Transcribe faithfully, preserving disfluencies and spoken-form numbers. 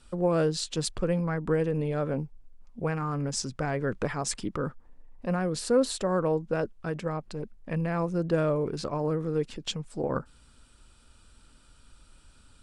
I was just putting my bread in the oven, went on Missus Baggert, the housekeeper, and I was so startled that I dropped it, and now the dough is all over the kitchen floor.